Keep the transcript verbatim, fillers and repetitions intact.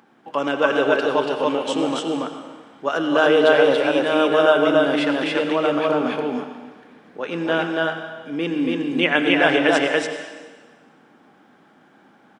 وقنا بعده تفرقا مقسوما وأن لا يجعل فينا ولا منا شقيا ولا محروما. وإن من من نعم الله عز وجل